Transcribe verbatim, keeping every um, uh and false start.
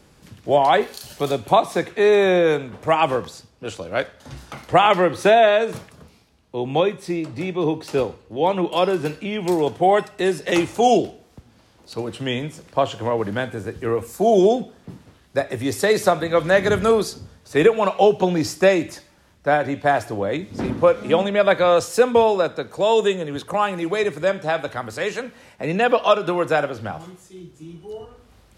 Why? For the pasuk in Proverbs, Mishlei, right? Proverbs says, "Umoitzi diba huksil." One who utters an evil report is a fool. So, which means, Pasha Kamar, what he meant is that you're a fool. That if you say something of negative news, so he didn't want to openly state that he passed away. So he put, he only made like a symbol at the clothing, and he was crying, and he waited for them to have the conversation, and he never uttered the words out of his mouth.